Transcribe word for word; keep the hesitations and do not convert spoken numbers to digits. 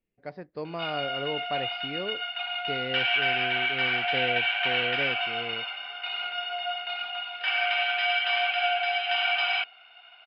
Acá se toma algo parecido, que es el, el te- tereré, que